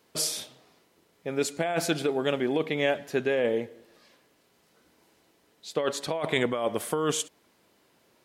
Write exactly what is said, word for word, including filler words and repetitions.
in this passage that we're going to be looking at today starts talking about the first